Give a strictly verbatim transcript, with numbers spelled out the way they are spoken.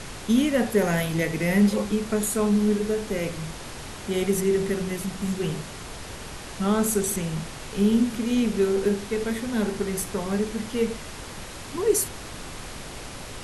ir até lá em Ilha Grande e passar o número da tag. E aí eles viram que era o mesmo pinguim. Nossa, assim, incrível. Eu fiquei apaixonada pela história, porque no